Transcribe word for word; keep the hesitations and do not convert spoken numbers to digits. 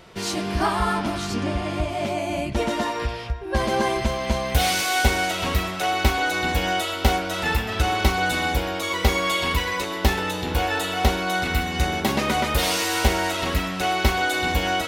Chicago today, give it up right away.